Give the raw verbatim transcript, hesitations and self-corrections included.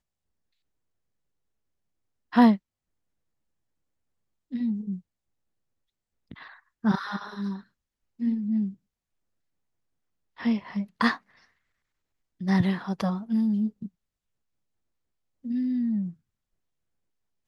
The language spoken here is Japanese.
はい。うんうん。ああ。うんうん。はいはい。あ、なるほど。うんうん。うん。